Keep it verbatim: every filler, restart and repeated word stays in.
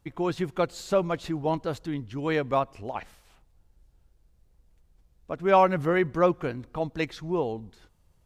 because you've got so much you want us to enjoy about life. But we are in a very broken, complex world